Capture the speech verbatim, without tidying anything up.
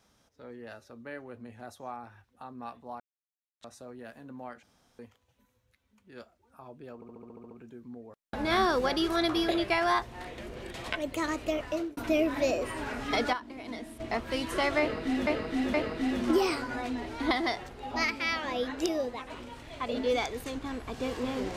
So yeah, so bear with me. That's why I'm not vlogging. So yeah, end of March, yeah, I'll be able to do more. No, what do you want to be when you grow up? A doctor in service. A doctor and a, a food server? Yeah. But how do I do that? How do you do that at the same time? I don't know.